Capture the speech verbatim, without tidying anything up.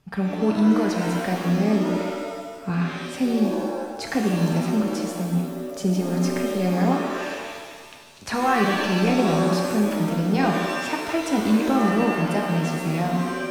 그럼 고인 거죠, 아직까지는. 와, 생일 축하드립니다, 삼구칠사님. 진심으로 축하드려요. 저와 이렇게 이야기 나누고 싶은 분들은요, 샵 팔공공일 번으로 문자 보내주세요.